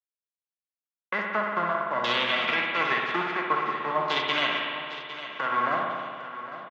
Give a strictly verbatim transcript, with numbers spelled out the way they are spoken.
Estas zonas también el resto de sus ecosistemas originales. ¿Terminó?